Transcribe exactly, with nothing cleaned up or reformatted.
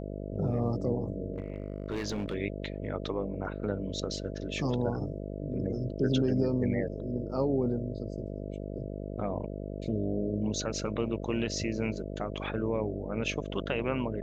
اه طبعا. بريزون بريك يعتبر من أحلى المسلسلات اللي شفتها. طبعا بريزون بريك ده من, من أول المسلسلات اللي شفتها. اه ومسلسل برضه كل السيزونز بتاعته حلوة، وأنا شفته تقريبا مرتين.